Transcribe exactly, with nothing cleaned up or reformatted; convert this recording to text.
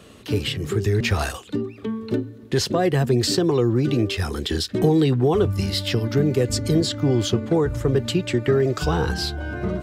for their child. Despite having similar reading challenges, only one of these children gets in-school support from a teacher during class.